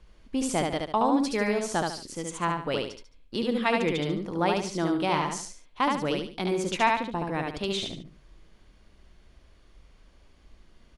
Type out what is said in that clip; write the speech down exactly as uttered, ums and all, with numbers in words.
be said that all material substances have weight. Even hydrogen, the lightest known gas, has weight and is attracted by gravitation.